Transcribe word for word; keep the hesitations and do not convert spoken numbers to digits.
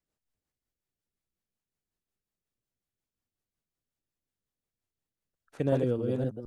Finale yolu yine.